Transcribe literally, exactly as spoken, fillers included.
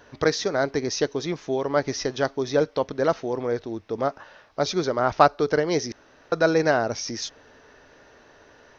impressionante che sia così in forma, che sia già così al top della formula e tutto, ma, ma scusa, ma ha fatto tre mesi ad allenarsi